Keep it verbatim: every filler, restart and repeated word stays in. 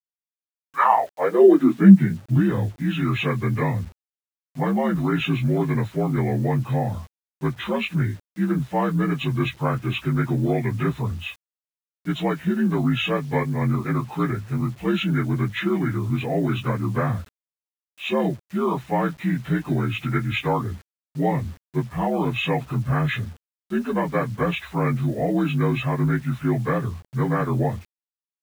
Now, I know what you're thinking, Leo, easier said than done. My mind races more than a Formula One car. But trust me, even five minutes of this practice can make a world of difference. It's like hitting the reset button on your inner critic and replacing it with a cheerleader who's always got your back. So, here are five key takeaways to get you started. one. The power of self-compassion. Think about that best friend who always knows how to make you feel better, no matter what.